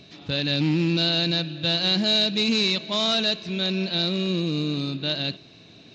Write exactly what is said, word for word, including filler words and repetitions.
فلما نبأها به قالت من أنبأك